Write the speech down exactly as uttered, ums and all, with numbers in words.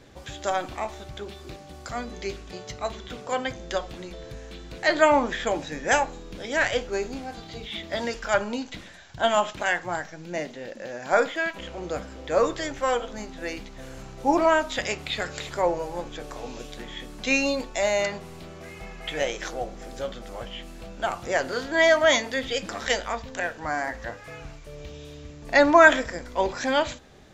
Opstaan, af en toe kan ik dit niet, af en toe kan ik dat niet. En dan soms wel. Ja, ik weet niet wat het is. En ik kan niet een afspraak maken met de uh, huisarts, omdat ik dood eenvoudig niet weet hoe laat ze exact komen. Want ze komen tussen tien en twee, geloof ik dat het was. Nou ja, dat is een heel eind, dus ik kan geen afspraak maken. En morgen kan ik ook geen afspraak.